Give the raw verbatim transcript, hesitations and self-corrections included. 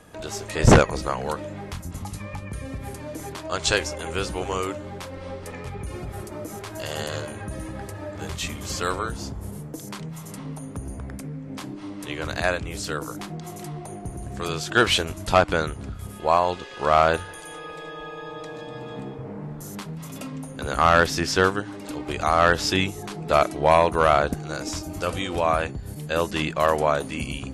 just in case that was not working. Uncheck invisible mode and then choose servers. You're going to add a new server. For the description, type in Wild Ride and then I R C server. It will be I R C dot wild ride, and that's W Y L D R Y D E